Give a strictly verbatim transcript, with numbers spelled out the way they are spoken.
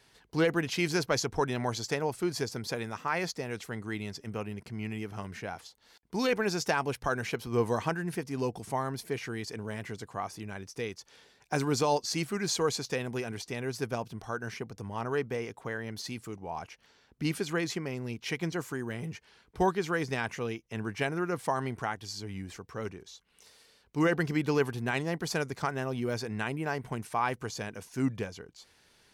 Blue Apron achieves this by supporting a more sustainable food system, setting the highest standards for ingredients and building a community of home chefs. Blue Apron has established partnerships with over one hundred fifty local farms, fisheries, and ranchers across the United States. As a result, seafood is sourced sustainably under standards developed in partnership with the Monterey Bay Aquarium Seafood Watch. Beef is raised humanely, chickens are free-range, pork is raised naturally, and regenerative farming practices are used for produce. Blue Apron can be delivered to ninety-nine percent of the continental U S and ninety-nine point five percent of food deserts.